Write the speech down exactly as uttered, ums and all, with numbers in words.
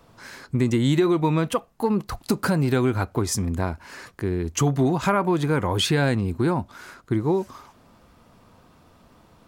근데 이제 이력을 보면 조금 독특한 이력을 갖고 있습니다. 그 조부 할아버지가 러시아인이고요. 그리고